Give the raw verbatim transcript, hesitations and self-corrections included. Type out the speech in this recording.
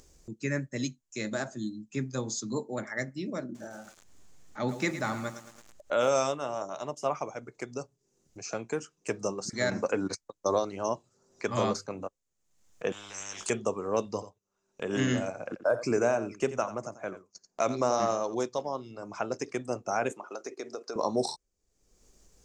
وكده انت ليك بقى في الكبده والسجق والحاجات دي ولا او الكبده عامه؟ آه انا انا بصراحه بحب الكبده، مش هنكر. كبده الاسكندر الاسكندراني ها كبده اه الاسكندراني، الكبده بالرده، ال- امم الاكل ده، الكبده عامه حلو. اما وطبعا محلات الكبده، انت عارف محلات الكبده بتبقى مخ